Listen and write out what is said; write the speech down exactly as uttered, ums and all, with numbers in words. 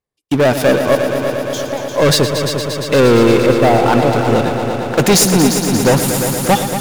I hvert fald også, øh, at der er andre, der hedder det. Og det er sådan, hvorfor?